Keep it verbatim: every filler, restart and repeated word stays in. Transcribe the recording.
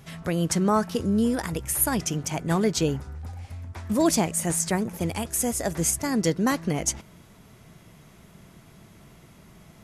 bringing to market new and exciting technology. Vortex has strength in excess of the standard magnet